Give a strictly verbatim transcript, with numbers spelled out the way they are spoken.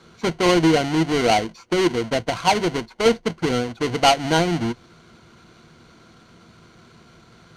Authority on meteorites stated that the height of its first appearance was about ninety